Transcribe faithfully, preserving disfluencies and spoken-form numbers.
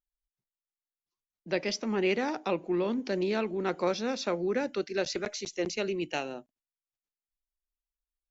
D'aquesta manera, el colon tenia alguna cosa segura tot i la seva existència limitada.